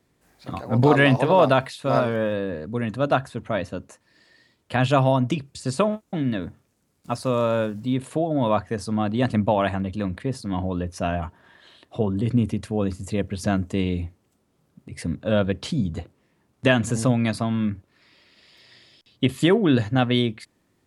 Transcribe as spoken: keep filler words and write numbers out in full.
Ja, men borde det inte vara dags för borde det inte vara dags för Price att kanske ha en dippsäsong nu? Alltså det är ju få målvakter som har, det är egentligen bara Henrik Lundqvist som har hållit så här hållit nittiotvå till nittiotre procent i liksom över tid. Den säsongen mm. som i fjol när vi gick